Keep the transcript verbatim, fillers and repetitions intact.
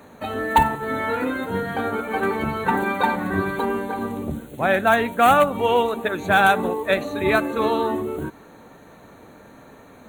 ואליי גרבו תרשמו אש לי עצור